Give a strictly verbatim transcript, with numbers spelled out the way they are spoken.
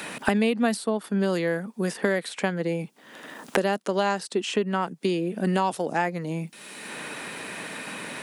I made my soul familiar with her extremity, that at the last it should not be a novel agony.